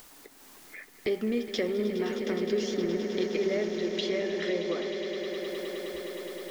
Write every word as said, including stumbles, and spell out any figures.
Edmé Camille Martin Daucigny est élève de Pierre Reyvoy.